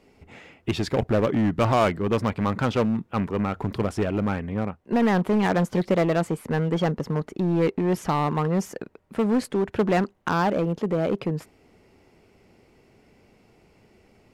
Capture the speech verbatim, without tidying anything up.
ikke skal oppleve ubehag, og da snakker man kanskje om andre mer kontroversielle meninger. Da. Men en ting er den strukturelle rasismen det kjempes mot i U S A, Magnus. For hvor stort problem er egentlig det i kunsten?